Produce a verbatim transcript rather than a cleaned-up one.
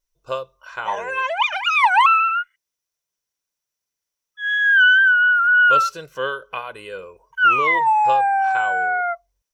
Pup howl. Bustin' Fur Audio. Lil Pup Howl.